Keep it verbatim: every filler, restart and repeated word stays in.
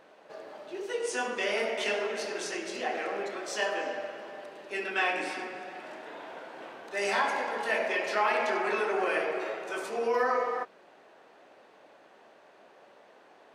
Do you think some bad killer is going to say, gee, I can only put seven in the magazine? They have to protect. They're trying to whittle it away. The four